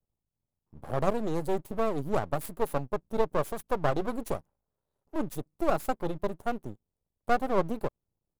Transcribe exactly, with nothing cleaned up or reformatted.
ଭଡ଼ାରେ ନିଆଯାଇଥିବା ଏହି ଆବାସିକ ସମ୍ପତ୍ତିର ପ୍ରଶସ୍ତ ବାଡ଼ି ବଗିଚା ମୁଁ ଯେତେ ଆଶା କରିପାରିଥାନ୍ତି ତାଠାରୁ ଅଧିକ।